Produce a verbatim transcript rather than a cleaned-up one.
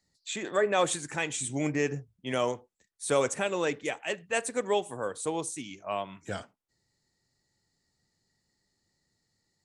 she right now she's kind she's wounded, you know, so it's kind of like, yeah, I, that's a good role for her. So we'll see. Um, yeah.